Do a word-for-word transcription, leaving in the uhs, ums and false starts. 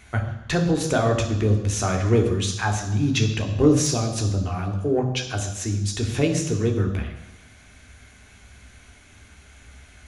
Temples that are to be built beside rivers, as in Egypt on both sides of the Nile, ought, as it seems, to face the river bank.